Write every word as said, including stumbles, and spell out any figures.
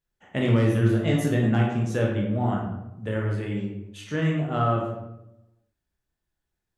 Anyways, there's an incident in nineteen seventy-one. There was a string of